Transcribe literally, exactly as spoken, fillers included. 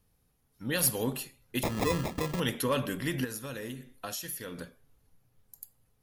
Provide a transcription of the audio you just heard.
Meersbrook est une bande du canton électoral de Glidless Valley à Sheffield.